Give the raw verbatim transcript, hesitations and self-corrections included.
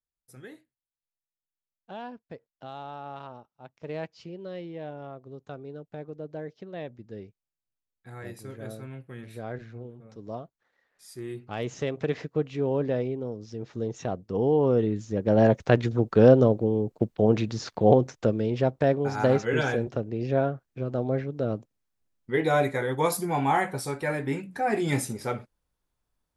também? É, pe- a, a creatina e a glutamina eu pego da Dark Lab daí. Ah, esse Pego eu, esse eu já, não conheço. já Não vou junto falar. lá. Sei. Aí sempre fico de olho aí nos influenciadores e a galera que tá divulgando algum cupom de desconto também já pega uns Ah, dez por verdade. cento ali, já, já dá uma ajudada. Verdade, cara. Eu gosto de uma marca, só que ela é bem carinha, assim, sabe?